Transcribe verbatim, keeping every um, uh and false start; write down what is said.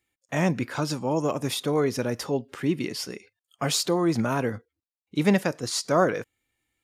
And because of all the other stories that I told previously. Our stories matter. Even if at the start, if